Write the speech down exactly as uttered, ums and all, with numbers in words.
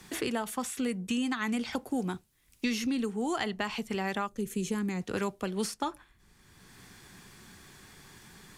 إلى فصل الدين عن الحكومة. يجمله الباحث العراقي في جامعة أوروبا الوسطى